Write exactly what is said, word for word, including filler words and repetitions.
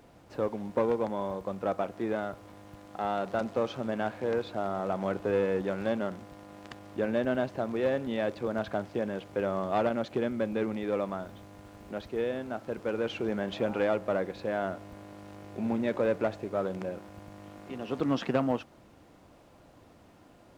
Eso como un poco como contrapartida a tantos homenajes a la muerte de John Lennon. John Lennon está bien y ha hecho buenas canciones, pero ahora nos quieren vender un ídolo más. Nos quieren hacer perder su dimensión real para que sea un muñeco de plástico a vender. Y nosotros nos quedamos